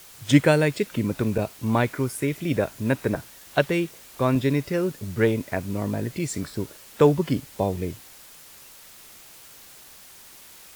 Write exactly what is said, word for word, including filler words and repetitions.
ꯓꯤꯀꯥ ꯂꯥꯏꯆꯠꯀꯤ ꯃꯇꯨꯡꯗ ꯃꯥꯏꯀ꯭ꯔꯣꯁꯦꯐꯂꯤꯗ ꯅꯠꯇꯅ ꯑꯇꯩ ꯀꯣꯟꯖꯦꯅꯤꯇꯦꯜ ꯕ꯭ꯔꯦꯟ ꯑꯦꯕꯅꯣꯔꯃꯦꯂꯤꯇꯤꯁꯤꯡꯁꯨ ꯇꯧꯕꯒꯤ ꯄꯥꯎ ꯂꯩ꯫